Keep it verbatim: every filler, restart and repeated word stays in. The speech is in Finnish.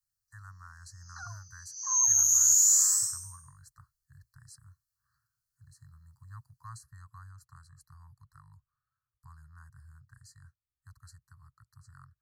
elämää ja siinä on hyönteiselämää ja sitä luonnollista yhteisöä. Eli siinä on niin kuin joku kasvi, joka on jostain syystä houkutellut paljon näitä hyönteisiä, jotka sitten vaikka tosiaan